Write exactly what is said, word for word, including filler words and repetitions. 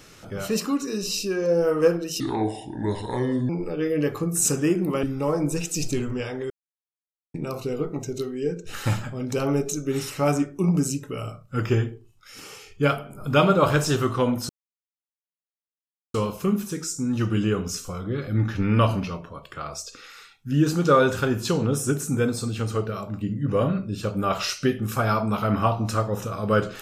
Ja. Finde ich gut. Ich äh, werde dich auch nach allen Regeln der Kunst zerlegen, weil neunundsechzig, den du mir angehört hast, auf der Rücken tätowiert. Und damit bin ich quasi unbesiegbar. Okay. Ja, und damit auch herzlich willkommen zu zur fünfzigsten Jubiläumsfolge im Knochenjob-Podcast. Wie es mittlerweile Tradition ist, sitzen Dennis und ich uns heute Abend gegenüber. Ich habe nach spätem Feierabend, nach einem harten Tag auf der Arbeit,